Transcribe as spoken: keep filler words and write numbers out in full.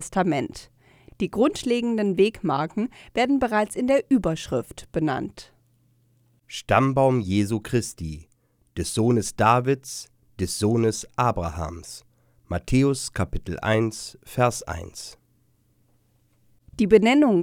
Testament. Die grundlegenden Wegmarken werden bereits in der Überschrift benannt. Stammbaum Jesu Christi, des Sohnes Davids, des Sohnes Abrahams. Matthäus Kapitel eins, Vers eins. Die Benennung